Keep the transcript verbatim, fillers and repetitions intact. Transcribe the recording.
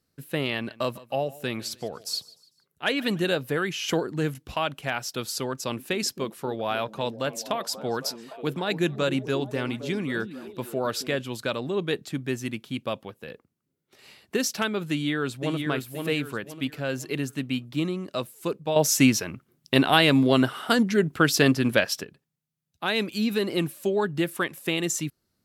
fan of all things sports. I even did a very short-lived podcast of sorts on Facebook for a while called Let's Talk Sports with my good buddy Bill Downey Junior before our schedules got a little bit too busy to keep up with it. This time of the year is one of my favorites because it is the beginning of football season, and I am one hundred percent invested. I am even in four different fantasy